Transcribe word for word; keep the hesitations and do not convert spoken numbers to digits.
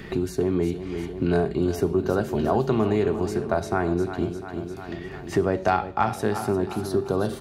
aqui o seu e-mail na, em sobre o telefone. A outra maneira, você tá saindo aqui, você vai estar tá acessando aqui o seu telefone.